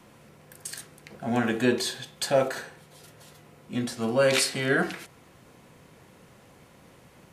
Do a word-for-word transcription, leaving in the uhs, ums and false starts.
I wanted a good tuck into the legs here.